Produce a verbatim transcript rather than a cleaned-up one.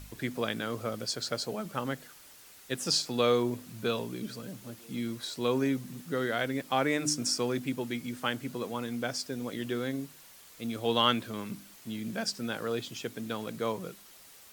people I know who have a successful webcomic, it's a slow build usually. Like you slowly grow your audience, and slowly people be, you find people that want to invest in what you're doing, and you hold on to them, and you invest in that relationship and don't let go of it.